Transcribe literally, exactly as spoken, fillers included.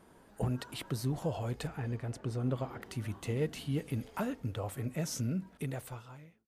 Und ich besuche heute eine ganz besondere Aktivität hier in Altendorf in Essen in der Pfarrei.